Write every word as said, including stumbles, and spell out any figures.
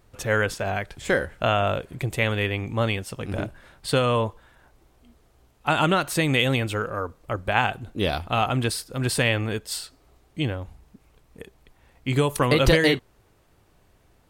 terrorist act. Sure. Uh, contaminating money and stuff like mm-hmm. that. So I, I'm not saying the aliens are, are, are bad. Yeah. Uh, I'm just I'm just saying it's, you know, it, you go from it a d- very... It,